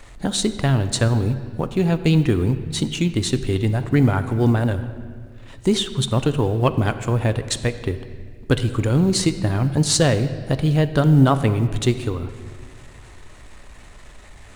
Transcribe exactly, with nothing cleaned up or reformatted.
Now sit down and tell me what you have been doing since you disappeared in that remarkable manner." This was not at all what Mountjoy had expected, but he could only sit down and say that he had done nothing in particular.